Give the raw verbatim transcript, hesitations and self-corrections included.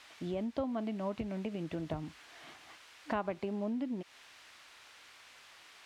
ఎంతోమంది నోటి నుండి వింటుంటాం. కాబట్టి ముందు